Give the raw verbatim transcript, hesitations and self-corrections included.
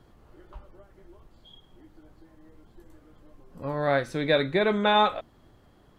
All right, so we got a good amount